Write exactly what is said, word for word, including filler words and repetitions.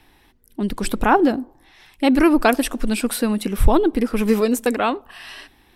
Он такой, что правда? Я беру его карточку, подношу к своему телефону, перехожу в его Инстаграм,